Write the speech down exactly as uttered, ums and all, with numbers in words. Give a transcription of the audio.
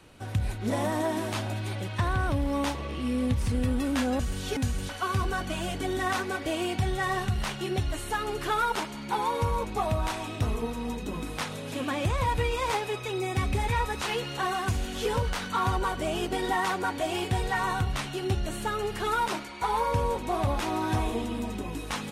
Love, and I want you to know. Oh, my baby love, my baby love, you make the sun come up. Oh boy, oh boy, you're my every, everything that I could ever dream of. You are my baby love, my baby love, you make the sun come up. Oh boy, oh boy,